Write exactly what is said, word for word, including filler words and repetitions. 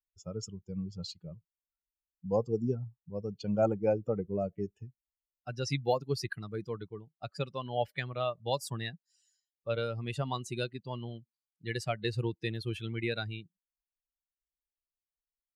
ਸਾਰੇ ਸਰੋਤਿਆਂ ਨੂੰ ਵੀ ਸਤਿ ਸ਼੍ਰੀ ਅਕਾਲ। ਬਹੁਤ ਵਧੀਆ, ਬਹੁਤ ਚੰਗਾ ਲੱਗਿਆ ਅੱਜ ਤੁਹਾਡੇ ਕੋਲ ਆ ਕੇ ਇੱਥੇ। ਅੱਜ ਅਸੀਂ ਬਹੁਤ ਕੁਝ ਸਿੱਖਣਾ ਬਾਈ ਤੁਹਾਡੇ ਕੋਲੋਂ। ਅਕਸਰ ਤੁਹਾਨੂੰ ਆਫ ਕੈਮਰਾ ਬਹੁਤ ਸੁਣਿਆ, ਪਰ ਹਮੇਸ਼ਾ ਮਨ ਸੀਗਾ ਕਿ ਤੁਹਾਨੂੰ ਜਿਹੜੇ ਸਾਡੇ ਸਰੋਤੇ ਨੇ ਸੋਸ਼ਲ ਮੀਡੀਆ ਰਾਹੀਂ